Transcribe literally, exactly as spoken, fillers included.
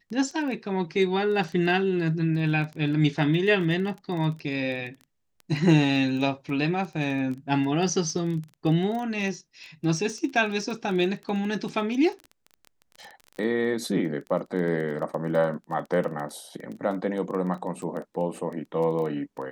Ya sabes, como que igual al final, en, en la- en mi familia al menos, como que los problemas eh, amorosos son comunes. No sé si tal vez eso también es común en tu familia. Eh, sí, de parte de la familia materna siempre han tenido problemas con sus esposos y todo, y pues